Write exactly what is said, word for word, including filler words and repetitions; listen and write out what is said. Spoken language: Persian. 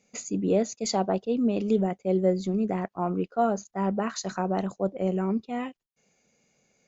سی بی اس که شبکه ملی و تلویزیونی در آمریکاست در بخش خبر خود اعلام کرد